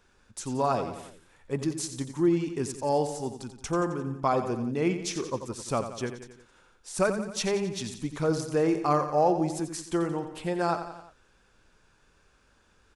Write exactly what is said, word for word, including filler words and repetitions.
to life, and its degree is also determined by the nature of the subject, sudden changes, because they are always external, cannot